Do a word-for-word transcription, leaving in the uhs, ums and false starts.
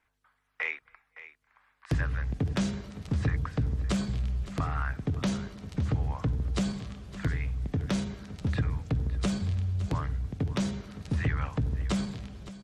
eight, seven, six, five, four, three, two, one, zero.